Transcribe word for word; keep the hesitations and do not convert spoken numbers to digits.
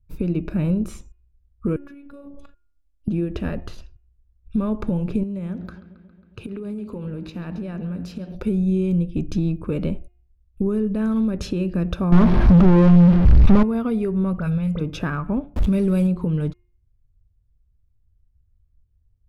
Philippines, Rodrigo Duterte ma opong ki nek ki lweny i kom lucat yat ma cik pe yeni ki ti kwede. Wel dano ma tye ka to dwong ma weko yub ma gamente ocako me lweny i kom lucat.